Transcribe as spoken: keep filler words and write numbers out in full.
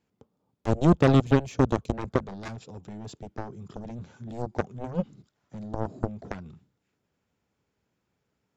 A new television show documented the lives of various people, including Liew Geok Leong and Loh Hoong Kwan.